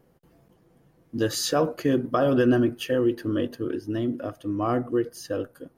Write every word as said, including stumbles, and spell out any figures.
The Selke biodynamic cherry tomato is named after Margrit Selke.